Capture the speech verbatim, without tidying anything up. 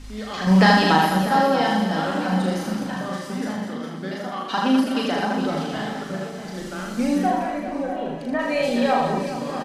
정답이 맞서 싸워야 한다고 강조했습니다. 박인숙 기자가 보도합니다. 윤석열 대통령이 지난해에 이어